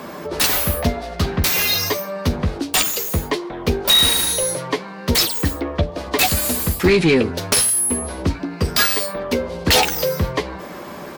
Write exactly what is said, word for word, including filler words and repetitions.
Preview.